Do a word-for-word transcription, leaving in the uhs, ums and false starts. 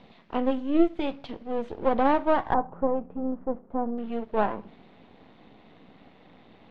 and use it with whatever operating system you want.